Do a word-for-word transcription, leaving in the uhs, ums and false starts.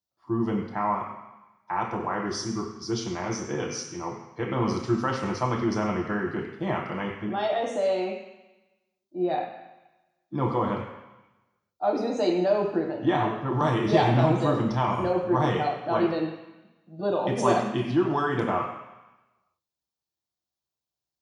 proven talent at the wide receiver position as it is. You know, Pittman was a true freshman. It's not like he was having a very good camp. And I think... Might I say, yeah. No, go ahead. I was going to say no proven talent. Yeah, right. Yeah, yeah no proven it. talent. No proven right. talent. Not like, even little. It's yeah. like if you're worried about